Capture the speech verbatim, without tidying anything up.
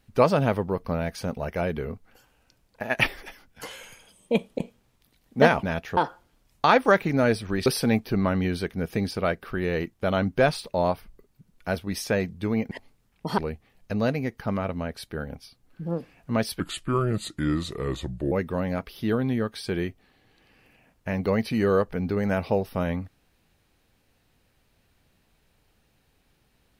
doesn't have a Brooklyn accent like I do. Now, natural. Huh. I've recognized recently, listening to my music and the things that I create, that I'm best off, as we say, doing it naturally and letting it come out of my experience. Mm-hmm. And my experience is as a boy growing up here in New York City and going to Europe and doing that whole thing.